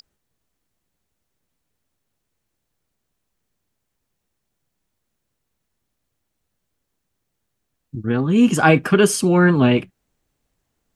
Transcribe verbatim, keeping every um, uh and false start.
Really? Because I could have sworn like